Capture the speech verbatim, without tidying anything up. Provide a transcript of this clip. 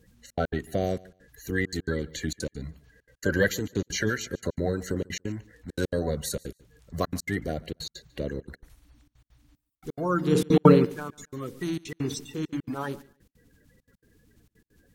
five eight five, three zero two seven. For directions to the church or for more information, visit our website, vine street baptist dot org. The word this morning comes from Ephesians two nineteen.